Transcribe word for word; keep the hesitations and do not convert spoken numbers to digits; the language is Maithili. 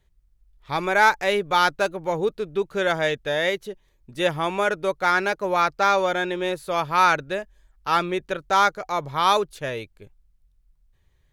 हमरा एहि बातक बहुत दुख रहैत अछि जे हमर दोकानक वातावरणमे सौहार्द आ मित्रताक अभाव छैक।